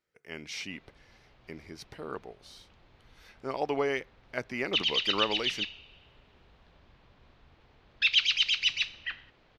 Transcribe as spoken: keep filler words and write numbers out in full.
and sheep in his parables. And all the way at the end of the book in Revelation